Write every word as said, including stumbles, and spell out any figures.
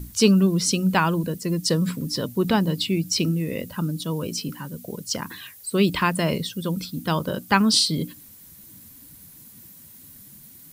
进入新大陆的这个征服者不断的去侵略他们周围其他的国家，所以他在书中提到的当时